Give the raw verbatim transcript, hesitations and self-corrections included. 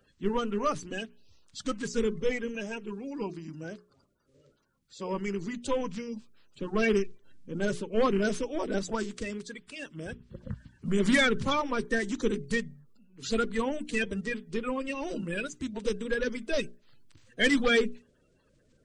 You run the rust, man. Scripture said, obey them that have the rule over you, man. So, I mean, if we told you to write it, and that's an order, that's an order. That's why you came into the camp, man. I mean, if you had a problem like that, you could have did set up your own camp and did, did it on your own, man. There's people that do that every day. Anyway,